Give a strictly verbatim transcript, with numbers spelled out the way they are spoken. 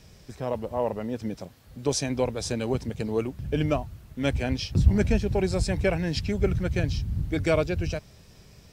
الكهرباء أربعمية متر، الدوسي عنده أربع سنوات ما كان والو، الماء ما كانش، ما كانش اوتوريزاسيون كي رحنا نشكيو قال لك ما كانش، قال الكراجات واش